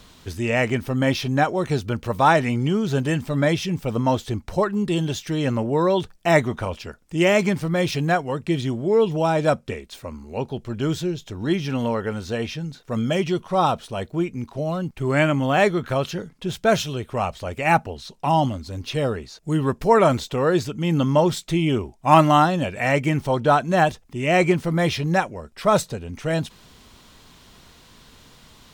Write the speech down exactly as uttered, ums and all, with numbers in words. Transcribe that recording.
As the Ag Information Network has been providing news and information for the most important industry in the world, agriculture. The Ag Information Network gives you worldwide updates from local producers to regional organizations, from major crops like wheat and corn to animal agriculture to specialty crops like apples, almonds, and cherries. We report on stories that mean the most to you. Online at ag info dot net, the Ag Information Network, trusted and transparent.